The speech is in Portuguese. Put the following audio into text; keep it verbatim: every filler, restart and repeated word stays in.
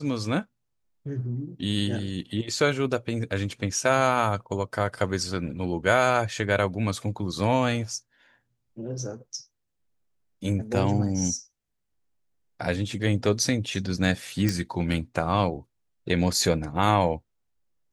mesmos, né? Uhum. É. E, e isso ajuda a, pen- a gente pensar, colocar a cabeça no lugar, chegar a algumas conclusões. Exato. É bom Então, demais. a gente ganha em todos os sentidos, né? Físico, mental, emocional.